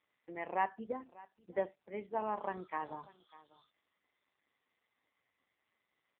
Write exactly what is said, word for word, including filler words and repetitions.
més ràpida després de l'arrencada.